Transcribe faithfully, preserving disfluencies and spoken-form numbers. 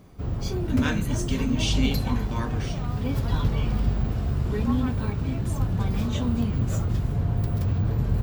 A man is getting a shave in a barber shop. Fifth topic. Ringing Apartments. Financial news.